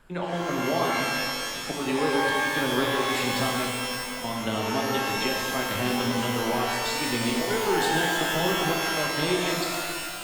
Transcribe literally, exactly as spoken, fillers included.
You know, home and one over the Oilers during regulation time on uh, Monday. The Jets tried to hand them another loss this evening. The Oilers' next opponent, the Canadians,